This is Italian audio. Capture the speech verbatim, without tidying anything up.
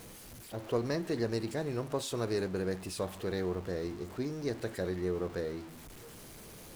Attualmente gli americani non possono avere brevetti software europei e quindi attaccare gli europei.